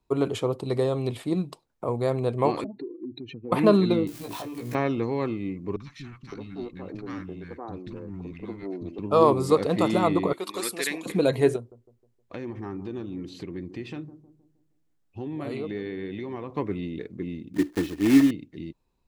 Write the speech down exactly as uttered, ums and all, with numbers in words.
كل الإشارات اللي جاية من الfield أو جاية من آه، الموقع، أنتم أنتم وإحنا شغالين اللي ال الشغل بنتحكم. بتاع اللي هو الproduction بتاع ال اللي تبع الcontrol اللي هو control آه room بالضبط، بيبقى أنتم هتلاقي عندكم فيه أكيد قسم اسمه monitoring. قسم الأجهزة. أيوه، ما إحنا عندنا الinstrumentation هم أيوه. اللي ليهم علاقة بال... بال... بالتشغيل